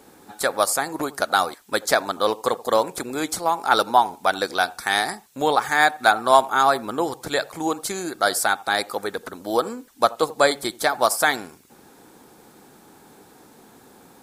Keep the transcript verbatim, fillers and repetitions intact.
จะว่าแสงรุ่ยกระดอยไม่จับมันโดนกรบกรองจุ่มเงยฉลองอาลมองบันเลิกหลังแท้มูลหาดด่านนอมเอามนุษย์ทะเลคล้วนชื่อโดยสาตายก็ไปดับปนบุญบัดตุกใบจิจับว่าแสง